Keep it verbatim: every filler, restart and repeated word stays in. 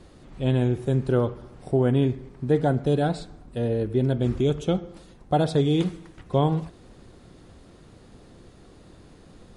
en el Centro Juvenil de Canteras el viernes veintiocho para seguir con